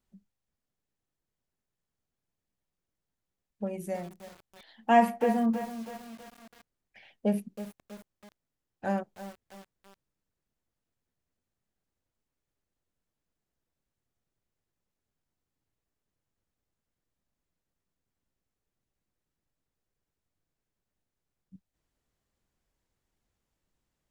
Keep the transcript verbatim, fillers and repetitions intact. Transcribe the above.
Pois é. Ah, eu fico pensando. eu fico- ah,